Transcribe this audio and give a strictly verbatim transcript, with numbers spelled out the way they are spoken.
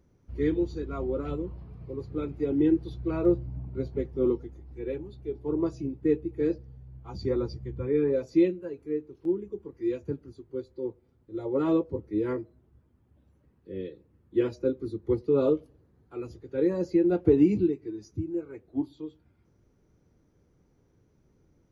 que hemos elaborado con los planteamientos claros respecto de lo que queremos, que en forma sintética es hacia la Secretaría de Hacienda y Crédito Público, porque ya está el presupuesto elaborado, porque ya, eh, ya está el presupuesto dado, a la Secretaría de Hacienda pedirle que destine recursos